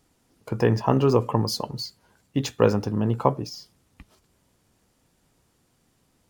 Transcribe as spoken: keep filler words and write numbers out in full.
It contains hundreds of chromosomes, each present in many copies.